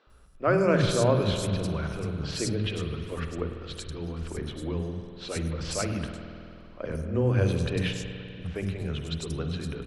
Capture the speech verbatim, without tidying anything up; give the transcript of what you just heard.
Now that I saw the Smeaton letter and the signature of the first witness to go with Wade's will side by side, I had no hesitation in thinking as Mister Lindsay did.